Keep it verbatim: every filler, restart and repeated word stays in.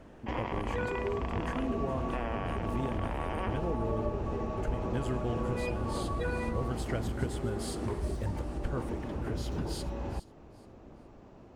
preparations. We're trying to walk via a middle road between a miserable Christmas, an overstressed Christmas, and the perfect Christmas.